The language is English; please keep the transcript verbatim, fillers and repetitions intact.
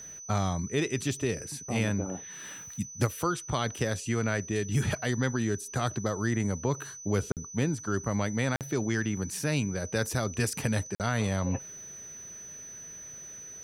Um, it, it just is. Oh, and God. The first podcast you and I did, you, I remember you had talked about reading a book with a men's group. I'm like, man, I feel weird even saying that. That's how disconnected I am